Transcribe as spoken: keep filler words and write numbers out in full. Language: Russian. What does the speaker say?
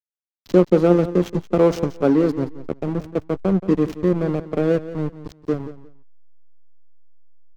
Все оказалось очень хорошим, полезным, потому что потом перешли мы на проектную систему.